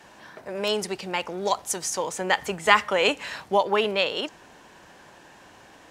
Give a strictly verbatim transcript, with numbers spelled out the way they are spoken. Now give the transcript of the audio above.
It means we can make lots of sauce, and that's exactly what we need.